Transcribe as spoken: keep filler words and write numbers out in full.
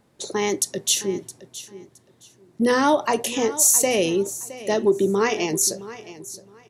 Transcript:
plant a tree. Now I can't say that would be my answer.